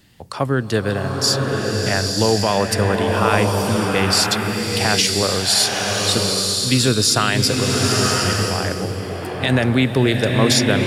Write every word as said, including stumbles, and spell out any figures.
Covered dividends and low volatility, high fee-based cash flows. So these are the signs that we're reliable. And then we believe that most of them